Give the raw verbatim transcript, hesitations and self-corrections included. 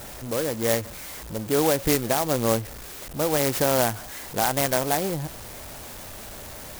Bữa là về mình chưa quay phim gì đó mọi người, mới quay sơ à là anh em đã lấy